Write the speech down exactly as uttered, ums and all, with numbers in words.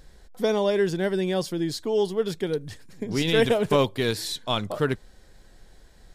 ventilators and everything else for these schools. We're just going to... We need to up, focus on critical...